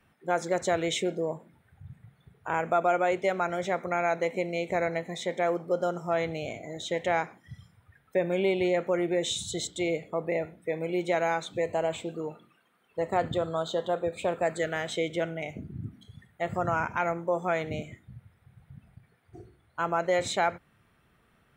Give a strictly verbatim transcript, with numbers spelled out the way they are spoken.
গাছগাছালি শুধু। আর বাবার বাড়িতে মানুষ আপনারা দেখেননি, কারণ সেটা উদ্বোধন হয়নি, সেটা ফ্যামিলি নিয়ে পরিবেশ সৃষ্টি হবে। ফ্যামিলি যারা আসবে তারা শুধু দেখার জন্য, সেটা ব্যবসার কাজে না, সেই জন্যে এখনও আরম্ভ হয়নি। আমাদের সব